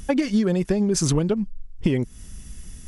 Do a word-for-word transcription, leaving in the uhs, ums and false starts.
I get you anything, Missus Wyndham? He